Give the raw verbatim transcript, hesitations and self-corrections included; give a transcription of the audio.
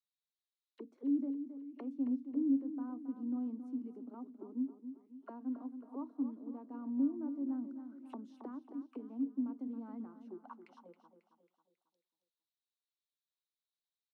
Betriebe, welche nicht unmittelbar für die neuen Ziele gebraucht wurden, waren oft Wochen oder gar monatelang vom staatlich gelenkten Materialnachschub abgeschnitten.